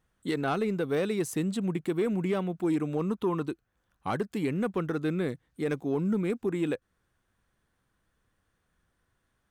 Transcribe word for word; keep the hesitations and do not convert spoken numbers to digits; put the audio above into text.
என்னால இந்த வேலைய செஞ்சு முடிக்கவே முடியாம போயிருமோன்னு தோணுது. அடுத்து என்ன பண்றதுன்னு எனக்கு ஒன்னுமே புரியல.